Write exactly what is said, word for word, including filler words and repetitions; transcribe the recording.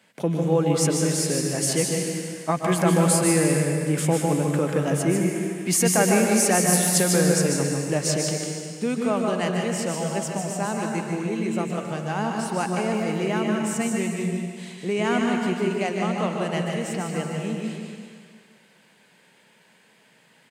promouvoir les services de la S I E C, en plus d'amasser euh, des fonds pour notre coopérative. Puis cette année, c'est la dix-huitième saison de la S I E C. Deux coordonnatrices seront responsables d'épauler les entrepreneurs, soit Ève et Léane Saint-Denis. Léane, qui était également coordonnatrice l'an dernier,